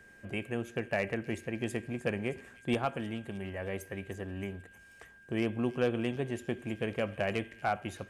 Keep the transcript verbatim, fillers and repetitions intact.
देख रहे हो उसके टाइटल पे इस तरीके से क्लिक करेंगे तो यहाँ पे लिंक मिल जाएगा, इस तरीके से लिंक। तो ये ब्लू कलर का लिंक है जिस पे क्लिक करके आप डायरेक्ट आप इस